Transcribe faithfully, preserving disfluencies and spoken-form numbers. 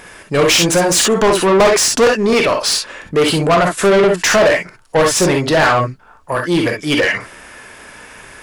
Notions and scruples were like split needles, making one afraid of treading, or sitting down, or even eating.